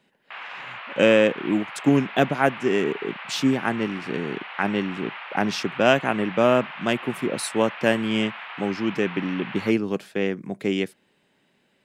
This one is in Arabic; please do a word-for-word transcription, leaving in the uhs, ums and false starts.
آآ وتكون أبعد شي عن ال عن ال عن الشباك، عن الباب، ما يكون في أصوات تانية موجودة بال بهي الغرفة مُكيّفة.